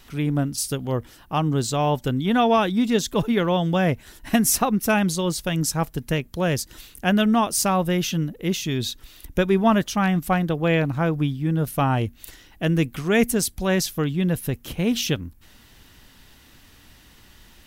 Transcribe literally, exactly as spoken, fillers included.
agreements that were unresolved, and you know what, you just go your own way, and sometimes those things have to take place, and they're not salvation issues, but we want to try and find a way on how we unify. And the greatest place for unification